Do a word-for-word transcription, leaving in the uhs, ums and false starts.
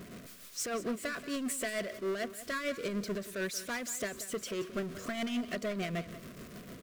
So with that being said, let's dive into the first five steps to take when planning a dynamic